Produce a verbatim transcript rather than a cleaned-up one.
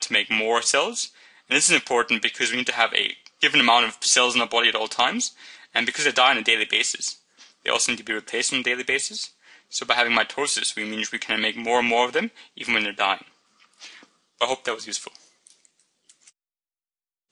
to make more cells. And this is important because we need to have a given amount of cells in our body at all times, and because they die on a daily basis, they also need to be replaced on a daily basis. So by having mitosis, we mean we can make more and more of them even when they're dying. I hope that was useful.